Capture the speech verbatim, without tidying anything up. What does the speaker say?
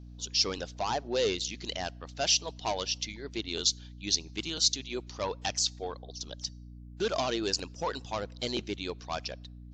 showing the five ways you can add professional polish to your videos using Video Studio Pro X four Ultimate. Good audio is an important part of any video project.